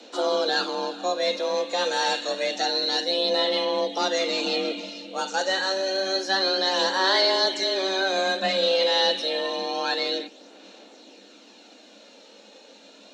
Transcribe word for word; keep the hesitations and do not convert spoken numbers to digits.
له كبتوا كما كبت الذين من قبلهم وقد أنزلنا آيات بينات